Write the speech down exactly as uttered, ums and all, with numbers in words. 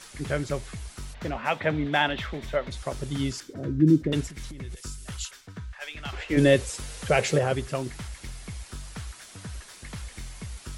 in terms of, you know, how can we manage full service properties, uh, unit density in a destination, having enough units to actually have its own